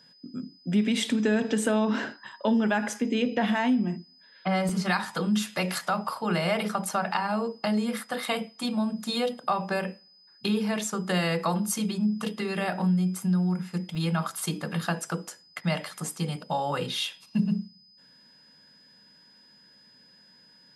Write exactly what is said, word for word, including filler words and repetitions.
Wie bist du dort so unterwegs bei dir daheim? Äh, es ist recht unspektakulär. Ich habe zwar auch eine Lichterkette montiert, aber eher so den ganzen Winter durch und nicht nur für die Weihnachtszeit. Aber ich habe jetzt gerade gemerkt, dass die nicht an ist.